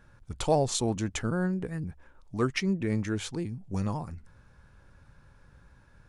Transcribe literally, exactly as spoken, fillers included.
The tall soldier turned and, lurching dangerously, went on.